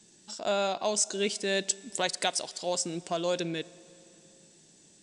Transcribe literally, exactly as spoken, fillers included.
äh, ausgerichtet. Vielleicht gab es auch draußen ein paar Leute mit